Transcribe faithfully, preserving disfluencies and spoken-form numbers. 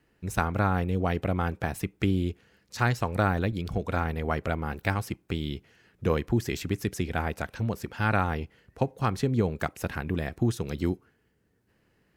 หญิงสามรายในวัยประมาณแปดสิบปีชายสองรายและหญิงหกรายในวัยประมาณเก้าสิบปีโดยผู้เสียชีวิตสิบสี่รายจากทั้งหมดสิบห้ารายพบความเชื่อมโยงกับสถานดูแลผู้สูงอายุ